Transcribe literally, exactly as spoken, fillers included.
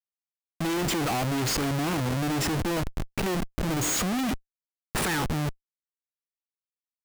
The answer is obviously no. And then he says, well, can, can a sweet fountain